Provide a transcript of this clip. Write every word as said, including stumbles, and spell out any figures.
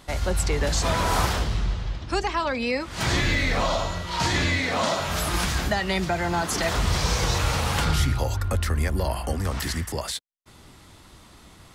All right, let's do this. Who the hell are you? She-Hulk! That name better not stick. She-Hulk, Attorney at Law, only on Disney Plus.